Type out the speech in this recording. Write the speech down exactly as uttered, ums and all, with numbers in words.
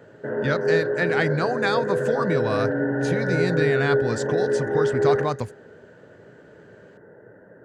Yep, and, and I know now the formula to the Indianapolis Colts. Of course, we talked about the